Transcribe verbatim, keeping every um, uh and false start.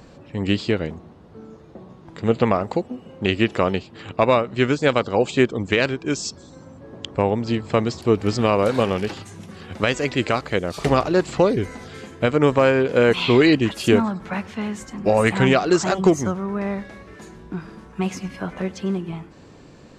Dann gehe ich hier rein. Können wir das nochmal angucken? Nee, geht gar nicht. Aber wir wissen ja, was draufsteht und wer das ist. Warum sie vermisst wird, wissen wir aber immer noch nicht. Weiß eigentlich gar keiner. Guck mal, alles voll. Einfach nur, weil äh, Chloe liegt hier. Boah, wir können hier alles angucken.